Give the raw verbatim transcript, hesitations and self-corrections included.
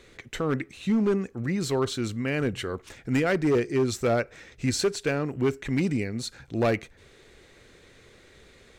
turned human resources manager. And the idea is that he sits down with comedians like